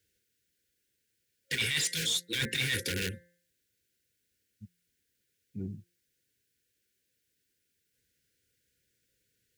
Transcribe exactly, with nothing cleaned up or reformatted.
Trigestos, no es trigesto, ¿no? Mm.